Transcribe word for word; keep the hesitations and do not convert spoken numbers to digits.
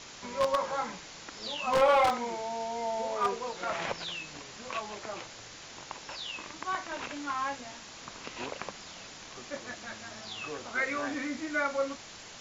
You're welcome. You are welcome. You are welcome. You are welcome. Good. Okay, you